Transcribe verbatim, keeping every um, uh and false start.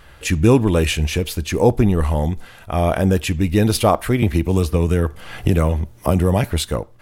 that you build relationships, that you open your home, uh, and that you begin to stop treating people as though they're, you know, under a microscope.